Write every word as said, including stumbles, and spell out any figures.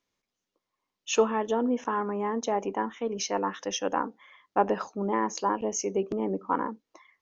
شوهرجان می‌فرمایند جدیدا خیلی شلخته شدم و به خونه اصلا رسیدگی نمی‌کنم.